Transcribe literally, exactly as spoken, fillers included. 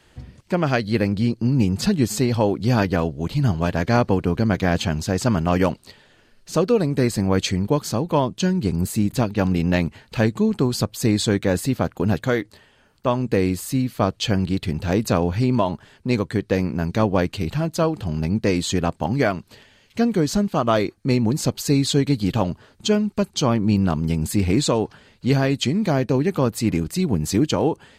今日係二零二五年七月四號，以下由胡天行為大家報道今日嘅詳細新聞內容。首都領地成為全國首個將刑事責任年齡提高到十四歲嘅司法管轄區。當地司法倡議團體就希望呢個決定能夠為其他州同領地樹立榜樣。根據新法例，未滿十四歲嘅兒童將不再面臨刑事起訴，而係轉介到一個治療支援小組，